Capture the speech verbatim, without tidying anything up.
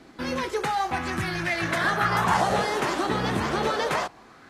What you want, what you really, really want. I wanna, I wanna, I wanna, I wanna.